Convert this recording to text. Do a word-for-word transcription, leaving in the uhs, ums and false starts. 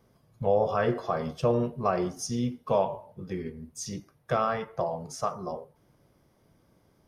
我喺葵涌荔枝角聯接街盪失路